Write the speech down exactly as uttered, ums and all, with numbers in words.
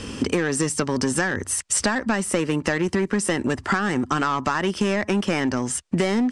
irresistible desserts. Start by saving thirty-three percent with Prime on all body care and candles. Then